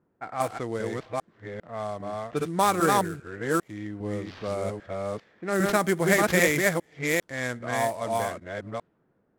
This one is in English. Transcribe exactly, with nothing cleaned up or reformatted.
out the way with um, uh, the moderator. He was, uh, uh, you know, some people hate, hey, and uh, uh,